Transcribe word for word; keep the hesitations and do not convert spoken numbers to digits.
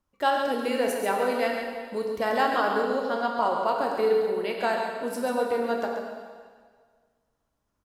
काल खल्ली रस्त्यावयल्यान मुथ्यालामादुवू हांगा पावपाखातीर भोंवडेकार उजवे वटेन वतात.